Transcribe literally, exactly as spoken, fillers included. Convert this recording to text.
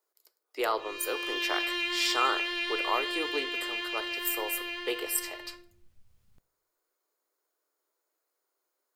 The album's opening track, Shine, would arguably become Collective Soul's biggest hit.